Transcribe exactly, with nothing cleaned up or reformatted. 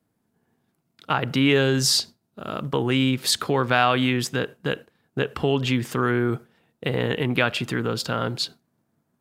ideas, uh, beliefs, core values that that that pulled you through and, and got you through those times?